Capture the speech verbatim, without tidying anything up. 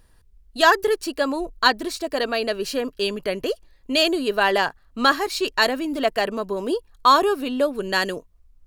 యాదృచ్ఛికమూ, అదృష్టకరమైన విషయం ఏమిటంటే నేను ఇవాళ మహర్షి అరవిందుల కర్మభూమి ఆరోవిల్ లో ఉన్నాను.